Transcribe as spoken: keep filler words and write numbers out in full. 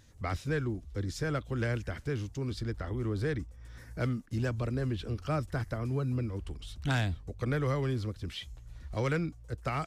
بعثنا له رسالة قلنا هل تحتاج تونس إلى تحوير وزاري أم إلى برنامج إنقاذ تحت عنوان منع تونس. آه. وقلنا له هاو لازمك تمشي. أولا التع...